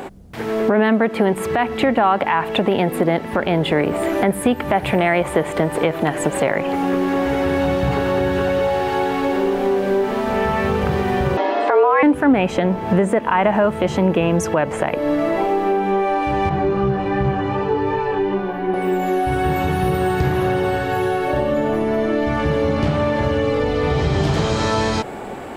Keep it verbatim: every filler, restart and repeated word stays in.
Remember to inspect your dog after the incident for injuries and seek veterinary assistance if necessary. For more information, visit Idaho Fish and Game's website.